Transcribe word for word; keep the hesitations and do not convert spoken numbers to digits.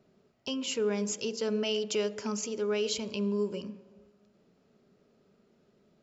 Insurance is a major consideration in moving.